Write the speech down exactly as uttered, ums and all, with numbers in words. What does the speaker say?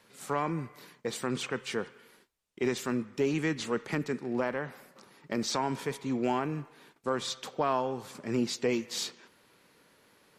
from is from Scripture. It is from David's repentant letter in Psalm fifty-one, verse twelve, and he states,